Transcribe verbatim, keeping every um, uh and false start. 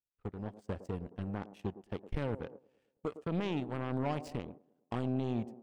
put an offset in, and that should take care of it. But for me, when I'm writing, I need